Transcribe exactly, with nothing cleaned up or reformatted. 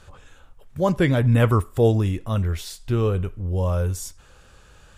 One thing I never fully understood was